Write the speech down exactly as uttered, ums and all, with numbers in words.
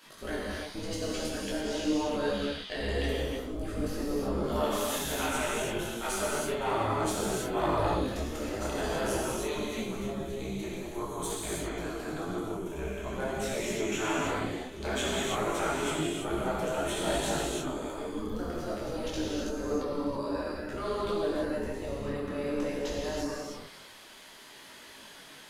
które nie jest dobrze skończone zimowy, nie funkcjonowały na